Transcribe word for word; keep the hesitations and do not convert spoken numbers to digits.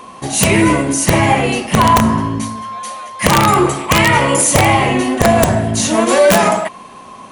To take off, come and take the trouble.